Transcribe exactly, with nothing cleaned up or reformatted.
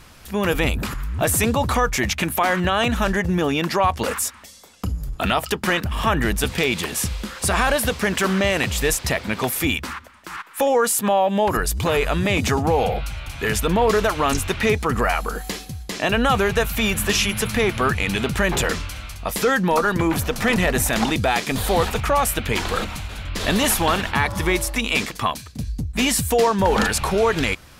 Spoon of ink. A single cartridge can fire nine hundred million droplets, enough to print hundreds of pages. So how does the printer manage this technical feat? Four small motors play a major role. There's the motor that runs the paper grabber, and another that feeds the sheets of paper into the printer. A third motor moves the printhead assembly back and forth across the paper, and this one activates the ink pump. These four motors coordinate